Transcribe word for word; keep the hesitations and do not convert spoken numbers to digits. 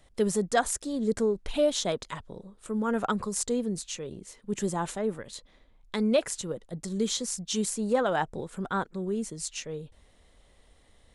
There was a dusky little pear-shaped apple from one of Uncle Stephen's trees, which was our favourite, and next to it a delicious juicy yellow apple from Aunt Louisa's tree.